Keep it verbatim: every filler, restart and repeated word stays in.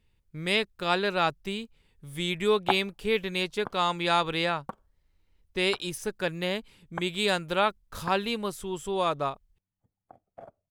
में कल्ल राती वीडियो गेम खेढने च कामयाब रेहा ते इस कन्नै मिगी अंदरा खाल्ली मसूस होआ दा।